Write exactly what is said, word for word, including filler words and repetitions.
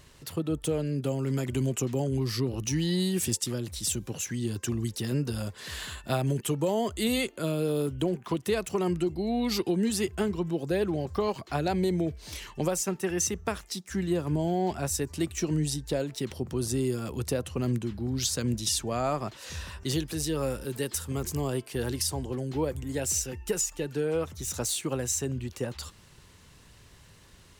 D'automne dans le Mac de Montauban aujourd'hui, festival qui se poursuit tout le week-end à Montauban et euh, donc au Théâtre Olympe de Gouges, au musée Ingres-Bourdelle ou encore à la Mémo. On va s'intéresser particulièrement à cette lecture musicale qui est proposée au Théâtre Olympe de Gouges samedi soir. Et j'ai le plaisir d'être maintenant avec Alexandre Longo, alias Cascadeur, qui sera sur la scène du théâtre.